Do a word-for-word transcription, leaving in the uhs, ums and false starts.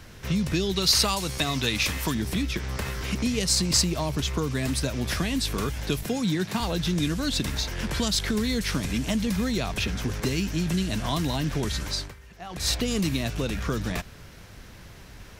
You build a solid foundation for your future. E S C C offers programs that will transfer to four-year college and universities, plus career training and degree options with day, evening, and online courses. Outstanding athletic program.